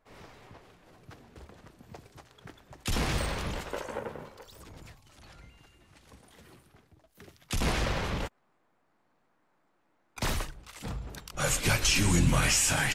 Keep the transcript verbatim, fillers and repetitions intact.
I've got you in my sight.